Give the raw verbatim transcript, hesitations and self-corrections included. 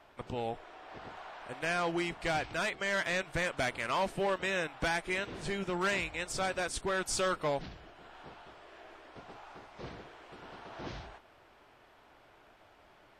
the ball. And now we've got Nightmare and Vamp back in. All four men back into the ring inside that squared circle.